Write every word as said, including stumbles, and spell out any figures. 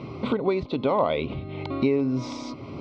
Different Ways to Die is